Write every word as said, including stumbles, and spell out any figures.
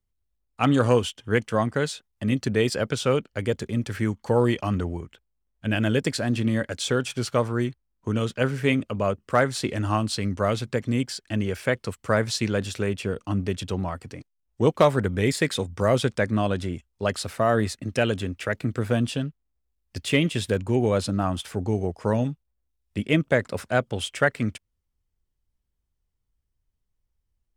I'm your host, Rick Dronkers, and in today's episode, I get to interview Corey Underwood, an analytics engineer at Search Discovery who knows everything about privacy-enhancing browser techniques and the effect of privacy legislation on digital marketing. We'll cover the basics of browser technology, like Safari's intelligent tracking prevention, the changes that Google has announced for Google Chrome, the impact of Apple's tracking